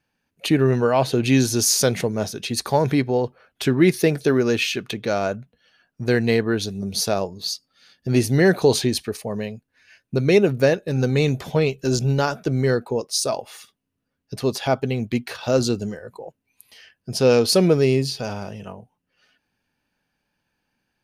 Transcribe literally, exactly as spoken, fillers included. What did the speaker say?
to remember also Jesus' central message. He's calling people to rethink their relationship to God, their neighbors, and themselves. And these miracles he's performing, the main event and the main point is not the miracle itself. It's what's happening because of the miracle. And so some of these, uh, you know,